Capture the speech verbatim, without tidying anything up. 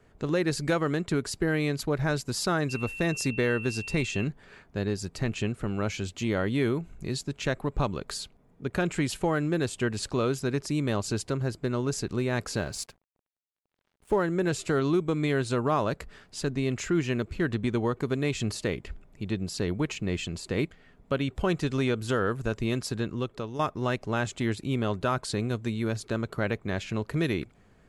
the latest government to experience what has the signs of a fancy bear visitation, that is, attention from Russia's G R U, is the Czech Republic's. The country's foreign minister disclosed that its email system has been illicitly accessed. Foreign Minister Lubomir Zaoralek said the intrusion appeared to be the work of a nation-state. He didn't say which nation-state, but he pointedly observed that the incident looked a lot like last year's email doxing of the U S Democratic National Committee.